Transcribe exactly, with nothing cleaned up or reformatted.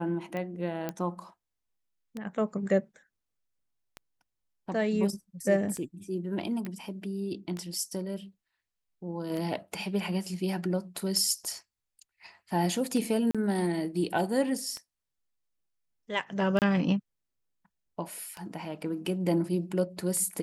محتاج آه، طاقة. لا طاقة بجد. طب طيب بص يا ستي، انتي بما انك بتحبي انترستيلر وبتحبي الحاجات اللي فيها بلوت تويست، فشوفتي فيلم The Others؟ لا ده عبارة عن ايه؟ اوف، ده هيعجبك جدا وفيه بلوت تويست